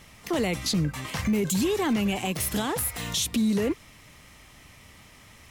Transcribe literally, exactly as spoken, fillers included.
Collection mit jeder Menge Extras, Spielen